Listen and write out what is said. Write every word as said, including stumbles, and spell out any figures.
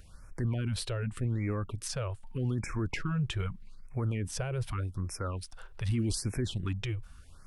They might have started from New York itself, only to return to it when they had satisfied themselves that he was sufficiently duped.